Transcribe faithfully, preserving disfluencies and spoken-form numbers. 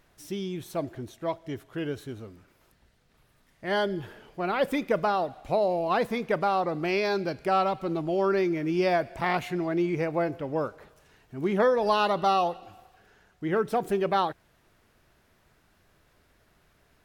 receive some constructive criticism. And when I think about Paul, I think about a man that got up in the morning and he had passion when he went to work. And we heard a lot about, we heard something about